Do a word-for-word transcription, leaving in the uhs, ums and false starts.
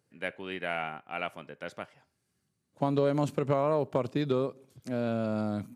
de acudir a, a la Fonteta. Espagia. Cuando hemos preparado el partido, eh,